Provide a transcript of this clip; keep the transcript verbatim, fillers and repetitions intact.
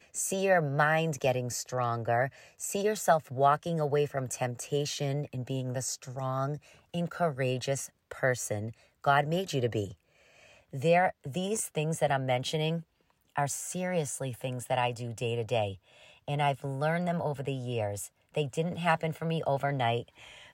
See your mind getting stronger. See yourself walking away from temptation and being the strong and courageous person God made you to be. There, these things that I'm mentioning are seriously things that I do day to day, and I've learned them over the years. They didn't happen for me overnight,